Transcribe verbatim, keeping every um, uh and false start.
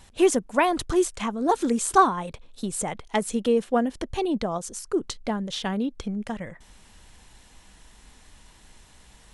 "Here's a grand place to have a lovely slide," he said as he gave one of the penny dolls a scoot down the shiny tin gutter.